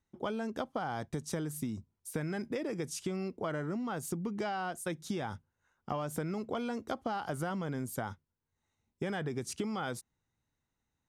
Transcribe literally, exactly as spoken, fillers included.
ƙwallon ƙafa ta Chelsea, sannan ɗaya daga cikin ƙwararrun masu buga tsakiya a wasannin ƙwallon ƙafa a zamaninsa. Yana daga cikin masu